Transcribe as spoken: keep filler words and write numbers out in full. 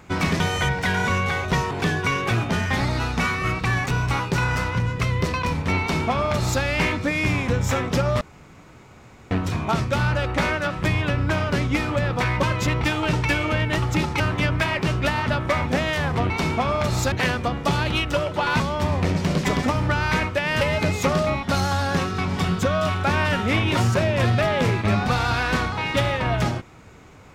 Oh, Saint Peter, Saint George, I've got a kind of feeling none of you ever what you're doing, doing it, you done your magic ladder from heaven. Oh, Saint, and before you know why, so come right down, it's so fine, so fine, he said, make it mine, yeah.